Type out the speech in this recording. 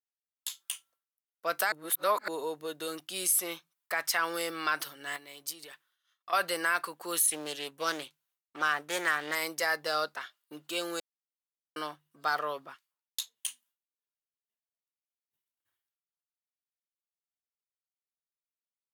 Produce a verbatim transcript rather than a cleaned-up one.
Port Harcourt bụ obodo nke ise kacha nwee mmadụ na Naịjirịa. Ọ dị n'akụkụ osimiri Bonny ma dị na Niger Delta nke nwere mmanụ bara ụba.